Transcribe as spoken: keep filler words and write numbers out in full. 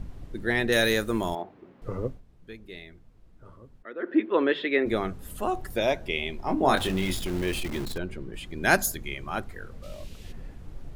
the granddaddy of them all. Uh-huh. Big game. Uh-huh. Are there people in Michigan going, fuck that game? I'm watching Eastern Michigan, Central Michigan. That's the game I care about.